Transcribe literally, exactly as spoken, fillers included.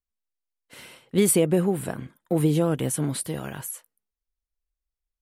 Vi ser behoven och vi gör det som måste göras.